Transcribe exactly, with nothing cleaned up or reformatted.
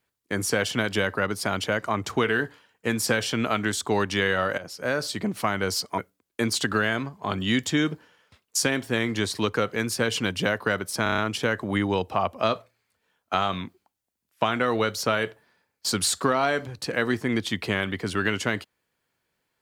In Session at Jackrabbit Soundcheck, on Twitter, In Session underscore J R S S. You can find us on Instagram, on YouTube. Same thing, just look up In Session at Jackrabbit Soundcheck. We will pop up. Um, find our website. Subscribe to everything that you can, because we're going to try and